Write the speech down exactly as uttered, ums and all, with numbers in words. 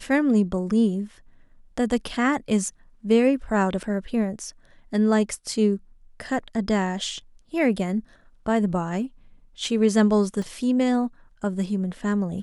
firmly believe that the cat is very proud of her appearance and likes to cut a dash. Here again, by the by, she resembles the female of the human family.